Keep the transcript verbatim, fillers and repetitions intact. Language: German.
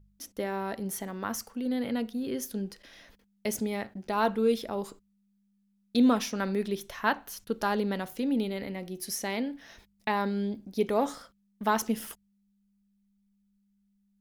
der in seiner maskulinen Energie ist und es mir dadurch auch immer schon ermöglicht hat, total in meiner femininen Energie zu sein. Ähm, jedoch war es mir